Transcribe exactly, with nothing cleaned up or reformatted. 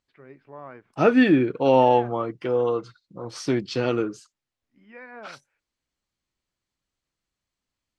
Straits live. Have you? Oh yeah. My god, I'm so jealous. Yeah.